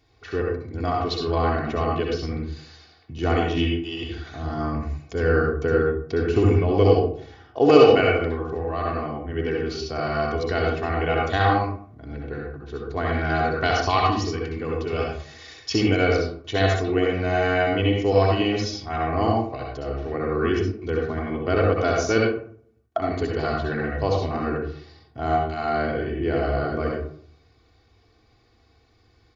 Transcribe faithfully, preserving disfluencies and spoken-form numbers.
trip. They're not just relying on John Gibson, Johnny G. Um, they're they're they're doing a little a little better than they were before. I don't know. Maybe they're just uh, those guys are trying to get out of town, and they're, they're sort of playing uh, their best hockey so they can go to a team that has a chance to win uh, meaningful hockey games. I don't know, but uh, for whatever reason, they're playing a little better. But that's it. I'm gonna take the Habs here anyway, plus one hundred. Uh, uh, yeah, like.